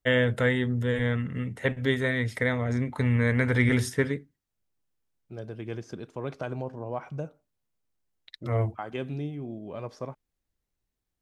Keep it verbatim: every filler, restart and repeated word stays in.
آه طيب، آه تحب ايه تاني الكريم عبد العزيز؟ ممكن نادي الرجال السري. نادي الرجال السري اتفرجت عليه مرة واحدة اه. وعجبني، وانا بصراحة